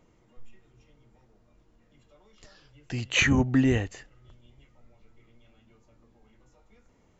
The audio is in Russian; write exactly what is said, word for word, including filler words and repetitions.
ты че блядь